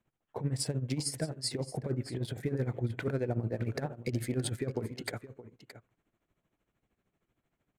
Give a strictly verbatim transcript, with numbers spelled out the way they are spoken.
Come saggista si occupa di filosofia della cultura della modernità e di filosofia politica.